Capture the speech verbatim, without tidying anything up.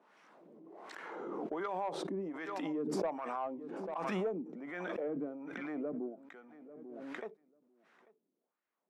Och jag har skrivit i ett sammanhang att egentligen är den lilla boken ett